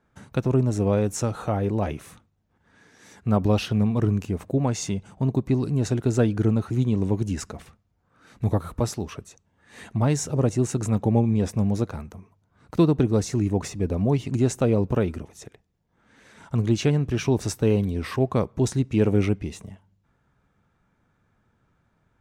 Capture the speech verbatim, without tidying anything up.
который называется High Life. На блошином рынке в Кумаси он купил несколько заигранных виниловых дисков. Ну как их послушать? Майс обратился к знакомым местным музыкантам. Кто-то пригласил его к себе домой, где стоял проигрыватель. Англичанин пришел в состояние шока после первой же песни.